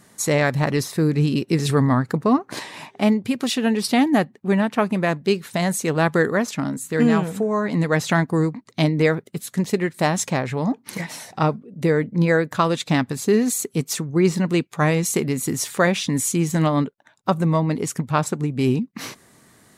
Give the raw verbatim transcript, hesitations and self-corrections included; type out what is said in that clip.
say I've had his food, he is remarkable. And people should understand that we're not talking about big, fancy, elaborate restaurants. There are mm. now four in the restaurant group, and they're it's considered fast casual. Yes. Uh, they're near college campuses. It's reasonably priced. It is as fresh and seasonal of the moment as can possibly be.